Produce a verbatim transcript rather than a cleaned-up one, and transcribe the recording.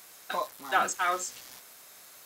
That's house.